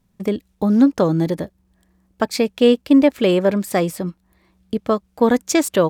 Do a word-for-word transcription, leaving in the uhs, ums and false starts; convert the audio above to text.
ഇതിൽ ഒന്നും തോന്നരുത്, പക്ഷേ കേക്കിൻ്റെ ഫ്ലേവറും സൈസും ഇപ്പൊ കുറച്ചേ സ്റ്റോക്കുള്ളൂ.